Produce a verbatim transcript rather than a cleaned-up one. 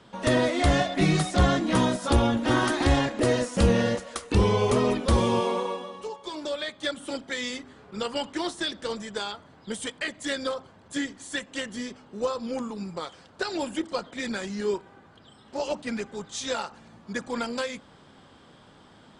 Nous n'avons qu'un seul candidat, M. Etienne Tshisekedi Wamulumba. Tant qu'on a papier na yo, pour aucun de kotia, de konangai